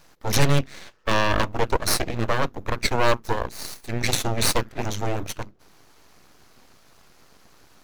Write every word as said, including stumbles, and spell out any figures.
kořeny a bude to asi i nadále pokračovat. S tím může souviset i rozvoj například